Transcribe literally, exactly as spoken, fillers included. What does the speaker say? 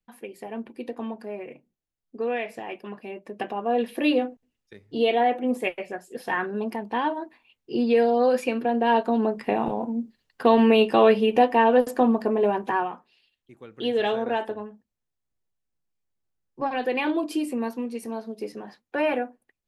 frisa, era un poquito como que gruesa y como que te tapaba del frío Sí. y era de princesas, o sea, a mí me encantaba y yo siempre andaba como que oh, con mi cobijita cada vez como que me levantaba ¿Y cuál y duraba princesa un eras rato tú? con... Bueno, tenía muchísimas, muchísimas, muchísimas, pero